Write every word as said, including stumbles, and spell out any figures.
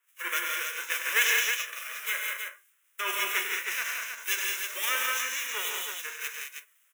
Pretty much just the definition of it right there. So we can test this one single statistic